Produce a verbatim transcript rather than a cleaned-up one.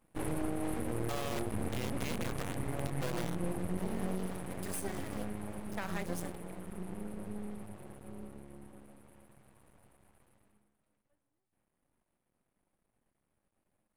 就是小孩就是。